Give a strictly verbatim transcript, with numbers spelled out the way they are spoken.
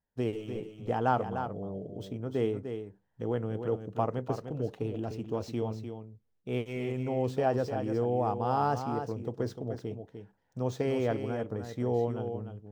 de, de alarma o, o signos de, de, bueno, de preocuparme, pues como que la situación eh, no se haya salido a más y de pronto pues como que, no sé, alguna depresión, algún